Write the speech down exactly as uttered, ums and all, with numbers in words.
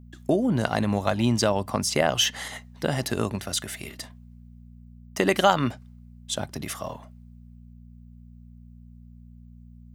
Ohne eine moralinsaure Concierge, da hätte irgendwas gefehlt. »Telegramm«, sagte die Frau.